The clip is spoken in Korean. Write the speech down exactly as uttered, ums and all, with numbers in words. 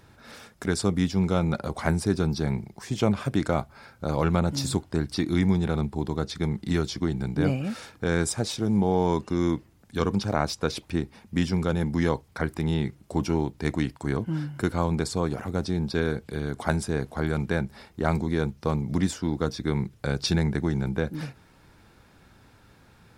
그래서 미중 간 관세 전쟁 휴전 합의가 얼마나 지속될지 의문이라는 보도가 지금 이어지고 있는데요. 네. 에, 사실은 뭐 그 여러분 잘 아시다시피 미중 간의 무역 갈등이 고조되고 있고요. 음. 그 가운데서 여러 가지 이제 관세 관련된 양국의 어떤 무리수가 지금 진행되고 있는데. 네.